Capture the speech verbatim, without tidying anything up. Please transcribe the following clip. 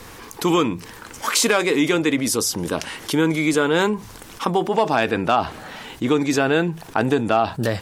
두 분 확실하게 의견 대립이 있었습니다. 김현기 기자는 한번 뽑아봐야 된다. 이건 기자는 안 된다. 네.